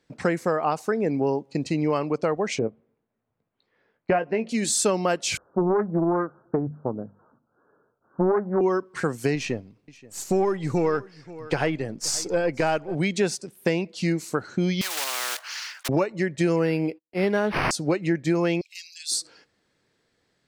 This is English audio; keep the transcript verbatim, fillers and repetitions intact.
Pray for our offering, and we'll continue on with our worship. God, thank you so much for your faithfulness, for your provision, for your guidance. Uh, God, we just thank you for who you are, what you're doing in us, what you're doing in this